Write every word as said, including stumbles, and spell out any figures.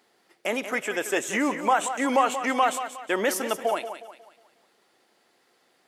Any preacher that says, you must, you must, you must, they're missing the point.